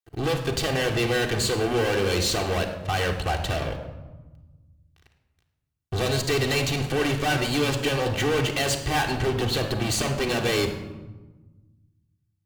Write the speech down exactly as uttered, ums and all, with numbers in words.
lift the tenor of the American Civil War to a somewhat higher plateau. It was on this date in nineteen forty-five that U S General George S. Patton proved himself to be something of a